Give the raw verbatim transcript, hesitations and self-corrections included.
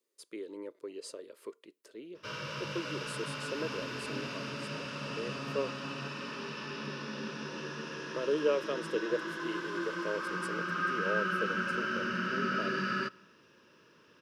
spelningen på Jesaja fyrtiotre och på Jesus som är den som Johannes är för. Maria framställer i detta avsnitt som ett ideal för den troende.